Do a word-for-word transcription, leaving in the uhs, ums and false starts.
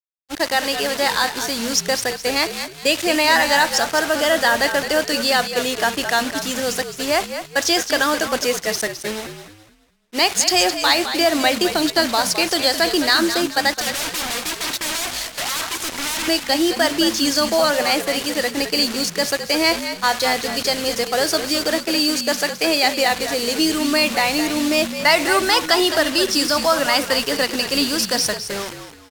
करने की बजाय आप इसे यूज़ कर सकते हैं। देख लेना यार, अगर आप सफ़र वगैरह ज़्यादा करते हो तो ये आपके लिए काफ़ी काम की चीज़ हो सकती है। परचेज़ करना हो तो परचेज़ कर सकते हैं। नेक्स्ट है five player multi functional basket. तो जैसा कि नाम से ही पता चलता है, में कहीं पर भी चीज़ों को ऑर्गेनाइज तरीके से रखने के लिए यूज़ कर सकते हैं। आप चाहे तो किचन में इसे फलों सब्जियों को रखने के लिए यूज़ कर सकते हैं, या फिर आप इसे लिविंग रूम में, डाइनिंग रूम में, बेडरूम में, कहीं पर भी चीज़ों को ऑर्गेनाइज तरीके से रखने के लिए यूज़ कर सकते हो।